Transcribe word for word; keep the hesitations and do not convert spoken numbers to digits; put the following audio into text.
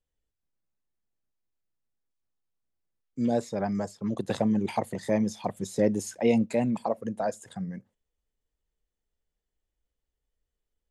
مثلا مثلا ممكن تخمن الحرف الخامس، الحرف السادس، ايا كان الحرف اللي انت عايز تخمنه.